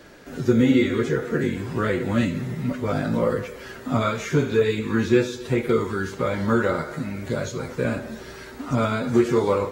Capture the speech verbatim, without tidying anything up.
The media, which are pretty right-wing by and large, uh, should they resist takeovers by Murdoch and guys like that, uh, which will